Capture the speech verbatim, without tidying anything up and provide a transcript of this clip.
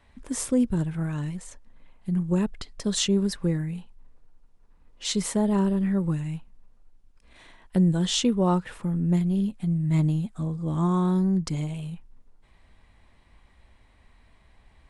the sleep out of her eyes, and wept till she was weary. She set out on her way, and thus she walked for many and many a long day.